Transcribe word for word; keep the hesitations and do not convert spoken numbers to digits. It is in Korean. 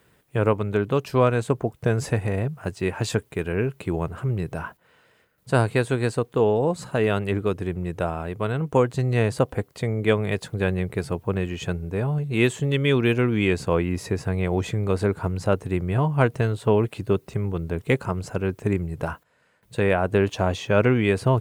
여러분들도 주 안에서 복된 새해 맞이하셨기를 기원합니다. 자, 계속해서 또 사연 읽어드립니다. 이번에는 버지니아에서 백진경 애청자님께서 보내주셨는데요. 예수님이 우리를 위해서 이 세상에 오신 것을 감사드리며 할텐서울 기도팀 분들께 감사를 드립니다. 저희 아들 자시아를 위해서